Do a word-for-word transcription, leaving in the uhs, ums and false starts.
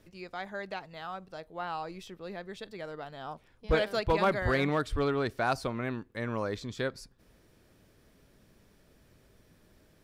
with you. If I heard that now, I'd be like, wow, you should really have your shit together by now. Yeah. But, but I feel like but my brain works really, really fast. So I'm in, in relationships.